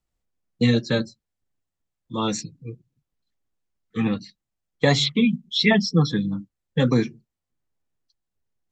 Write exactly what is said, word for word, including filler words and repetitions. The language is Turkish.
Evet, evet, maalesef. Evet. Ya şey, şey açısından söylüyorum. Ya buyur.